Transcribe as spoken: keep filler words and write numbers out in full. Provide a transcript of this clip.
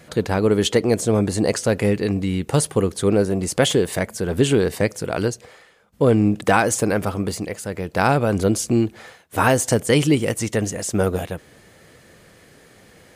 drei Tage oder wir stecken jetzt nochmal ein bisschen extra Geld in die Postproduktion, also in die Special Effects oder Visual Effects oder alles. Und da ist dann einfach ein bisschen extra Geld da, aber ansonsten war es tatsächlich, als ich dann das erste Mal gehört habe,